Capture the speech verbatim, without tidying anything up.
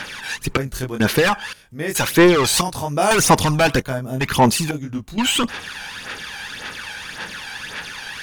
c'est pas une très bonne affaire, mais ça fait euh, cent trente balles. cent trente balles, t'as quand même un écran de six virgule deux pouces.